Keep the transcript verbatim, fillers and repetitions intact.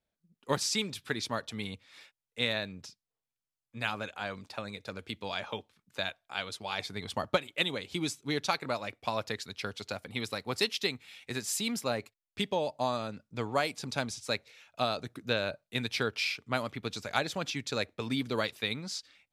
or seemed pretty smart to me. And now that I'm telling it to other people, I hope that I was wise to think it was smart. But anyway, he was, we were talking about like politics and the church and stuff. And he was like, what's interesting is it seems like people on the right, sometimes it's like uh, the, the in the church might want people just like, I just want you to like believe the right things